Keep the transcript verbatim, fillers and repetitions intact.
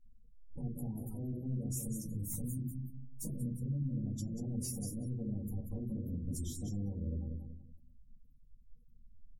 با کمک‌های این دسته از دوستان تا امکان مراجعه مستقیم به مطب‌های بدنگذاشتن ندارد.